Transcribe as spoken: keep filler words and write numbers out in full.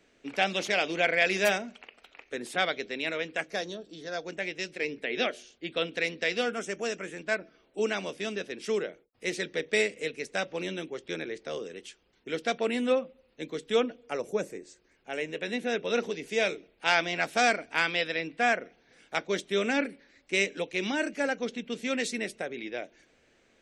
Enfrentándose a la dura realidad, pensaba que tenía noventa escaños y se ha dado cuenta que tiene treinta y dos. Y con treinta y dos no se puede presentar una moción de censura. Es el P P el que está poniendo en cuestión el Estado de Derecho. Y lo está poniendo en cuestión a los jueces, a la independencia del Poder Judicial, a amenazar, a amedrentar, a cuestionar que lo que marca la Constitución es inestabilidad.